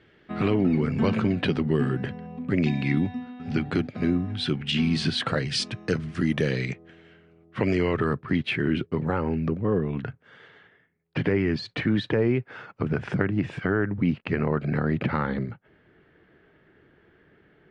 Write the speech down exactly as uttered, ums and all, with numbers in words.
Hello and welcome to The Word, bringing you the good news of Jesus Christ every day from the order of preachers around the world. Today is Tuesday of the thirty-third week in Ordinary Time.